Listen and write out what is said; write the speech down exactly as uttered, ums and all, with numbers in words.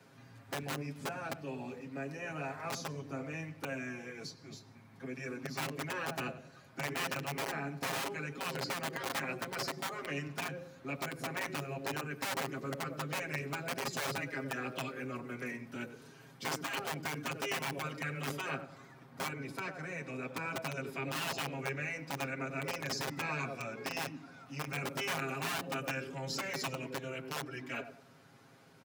demonizzato in maniera assolutamente, come dire, disordinata dai media dominanti, che le cose siano cambiate, ma sicuramente l'apprezzamento dell'opinione pubblica per quanto avviene in Valle di Susa è cambiato enormemente. C'è stato un tentativo qualche anno fa, due anni fa credo, da parte del famoso movimento delle Madamine Sipav di invertire la rotta del consenso dell'opinione pubblica